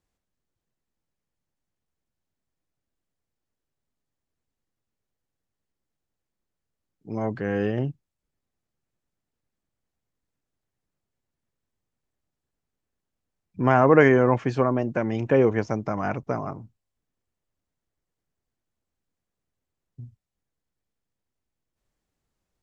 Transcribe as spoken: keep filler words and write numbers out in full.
Ok. Mano, pero que yo no fui solamente a Minca, yo fui a Santa Marta, mano.